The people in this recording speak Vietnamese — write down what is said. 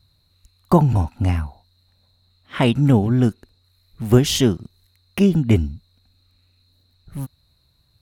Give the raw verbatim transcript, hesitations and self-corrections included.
Con ngọt ngào, hãy nỗ lực với sự kiên định.